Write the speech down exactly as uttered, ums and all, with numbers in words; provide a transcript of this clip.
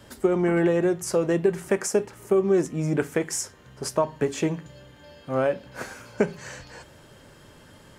firmware related, so they did fix it. Firmware is easy to fix, so stop bitching, alright?